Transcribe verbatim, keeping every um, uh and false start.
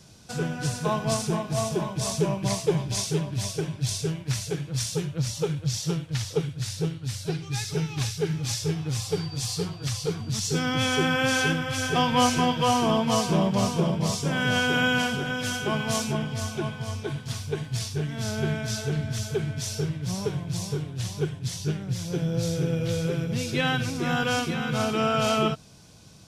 میگن نرم نرم